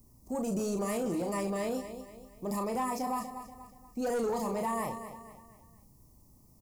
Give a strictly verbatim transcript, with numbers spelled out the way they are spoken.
พูดดีๆไหมหรือยังไงไหมมันทำไม่ได้ใช่ปะพี่จะได้รู้ว่าทำไม่ได้